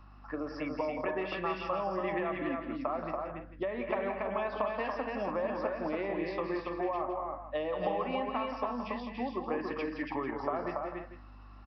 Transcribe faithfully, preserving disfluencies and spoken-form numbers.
assim, bom, predestinação e livre-arbítrio, sabe? E aí, cara, eu começo até essa conversa com ele sobre, tipo, a, é, uma orientação de estudo para esse tipo de coisa, sabe?